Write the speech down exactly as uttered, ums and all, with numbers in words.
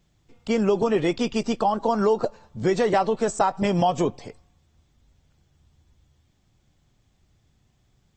किन लोगों ने रेकी की थी, कौन कौन लोग विजय यादव के साथ में मौजूद थे?